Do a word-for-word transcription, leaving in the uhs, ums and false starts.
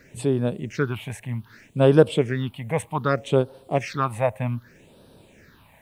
i przede wszystkim najlepsze wyniki gospodarcze, a w ślad za tym